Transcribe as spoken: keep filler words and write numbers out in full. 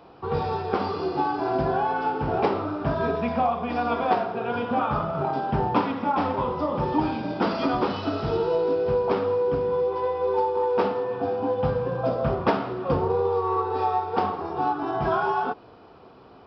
Cause in an event and every time, every time it was so sweet, you know.